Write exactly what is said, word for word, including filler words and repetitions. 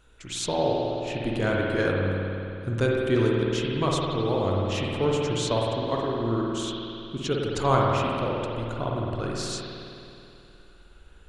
To solve, she began again, and then feeling that she must go on, she forced herself to utter words which at the time she felt to be commonplace.